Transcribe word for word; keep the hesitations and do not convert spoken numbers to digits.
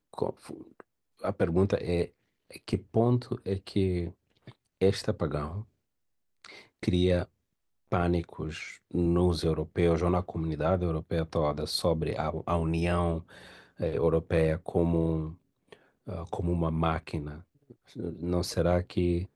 Co- A pergunta é, que ponto é que este apagão cria pânicos nos europeus ou na comunidade europeia toda sobre a, a União eh, Europeia como, ah, como uma máquina? Não será que